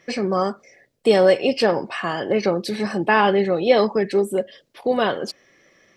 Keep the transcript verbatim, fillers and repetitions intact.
什么点了一整盘那种就是很大的那种宴会桌子铺满了